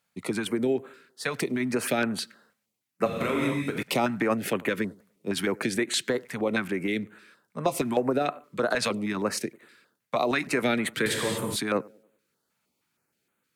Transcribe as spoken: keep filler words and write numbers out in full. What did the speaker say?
Because as we know, Celtic and Rangers fans, they're brilliant, but they can be unforgiving as well, because they expect to win every game. There's nothing wrong with that, but it is unrealistic. But I like Giovanni's press conference here.